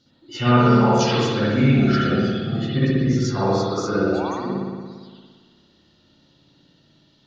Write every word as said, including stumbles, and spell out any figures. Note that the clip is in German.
Ich habe im Ausschuss dagegen gestimmt, und ich bitte dieses Haus, dasselbe zu tun.